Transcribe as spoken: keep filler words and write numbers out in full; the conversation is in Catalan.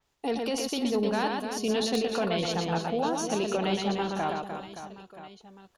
El que és fill d'un gat, si no se li coneix amb la cua, se li coneix amb el cap.